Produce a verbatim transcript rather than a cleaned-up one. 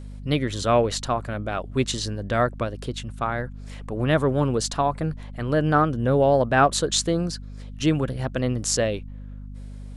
Niggers is always talking about witches in the dark by the kitchen fire, but whenever one was talking and letting on to know all about such things, Jim would happen in and say,